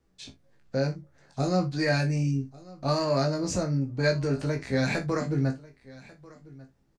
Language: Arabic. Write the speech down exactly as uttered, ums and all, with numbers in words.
فاهم. انا ب- يعني اه انا مثلا بجد قلت لك احب اروح بالمترو.